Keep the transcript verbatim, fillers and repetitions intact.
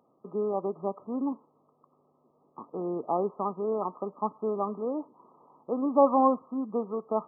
avec Jacqueline et à échanger entre le français et l'anglais. Et nous avons aussi des auteurs